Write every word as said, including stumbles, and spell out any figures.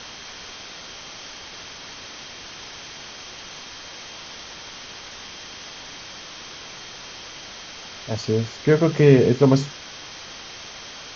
Así es. Creo, creo que es lo más